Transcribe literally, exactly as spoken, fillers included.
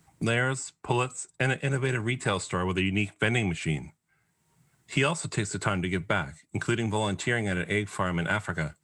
Layers, pullets, and an innovative retail store with a unique vending machine. He also takes the time to give back, including volunteering at an egg farm in Africa